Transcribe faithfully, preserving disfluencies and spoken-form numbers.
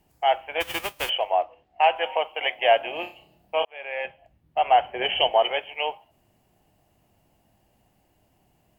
مسیر جنوب به شمال، حد فاصله گدوز تا ورد و مسیر شمال به جنوب.